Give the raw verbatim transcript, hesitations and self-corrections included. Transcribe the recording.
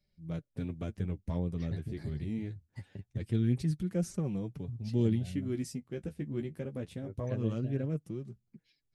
batendo, batendo palma do lado da figurinha. Aquilo ali não tinha explicação, não, pô. Um Tinha bolinho de nada. figurinha, cinquenta figurinhas, o cara batia uma O palma do cara lado e já. virava tudo.